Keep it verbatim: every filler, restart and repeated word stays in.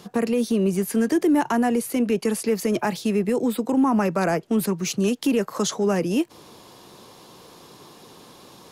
Пірлегі медицины дыдыме анализ сэмбе терслевзен архивебе узу гурмамай барать. Унзыр бушне керек хышхулари.